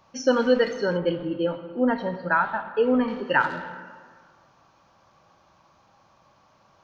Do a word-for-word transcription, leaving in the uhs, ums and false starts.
Esistono due versioni del video, una censurata e una integrale.